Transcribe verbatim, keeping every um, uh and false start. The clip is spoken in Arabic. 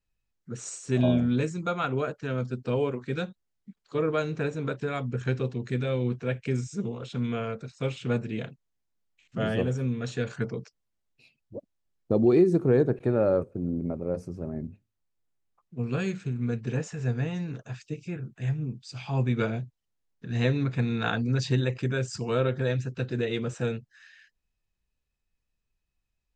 بس اه. ال- لازم بقى مع الوقت لما بتتطور وكده تقرر بقى ان انت لازم بقى تلعب بخطط وكده وتركز عشان ما تخسرش بدري يعني. فهي بالظبط. لازم ماشية خطط. طب وايه ذكرياتك كده في المدرسة زمان؟ والله في المدرسة زمان أفتكر أيام صحابي بقى، الأيام ما كان عندنا شلة كده صغيرة كده أيام ستة ابتدائي مثلا.